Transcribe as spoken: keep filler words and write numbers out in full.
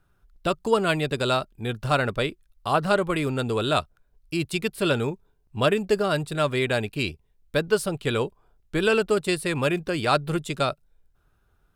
తక్కువ నాణ్యత గల నిర్ధారణపై ఆధారపడి ఉన్నందువల్ల, ఈ చికిత్సలను మరింతగా అంచనా వేయడానికి పెద్ద సంఖ్యలో పిల్లలతో చేసే మరింత యాదృచ్ఛిక.